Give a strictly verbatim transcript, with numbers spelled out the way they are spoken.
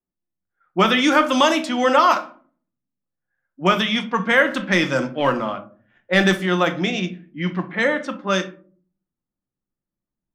whether you have the money to or not, whether you've prepared to pay them or not. And if you're like me, you prepare to play,